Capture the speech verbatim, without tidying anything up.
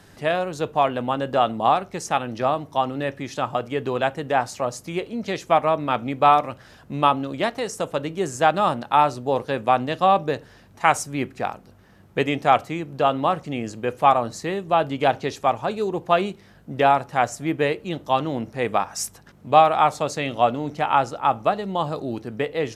ترز پارلمان دانمارک سرانجام قانون پیشنهادی دولت دستراستی این کشور را مبنی بر ممنوعیت استفاده زنان از برقع و نقاب تصویب کرد. بدین ترتیب دانمارک نیز به فرانسه و دیگر کشورهای اروپایی در تصویب این قانون پیوست. بر اساس این قانون که از اول ماه اوت به اجرا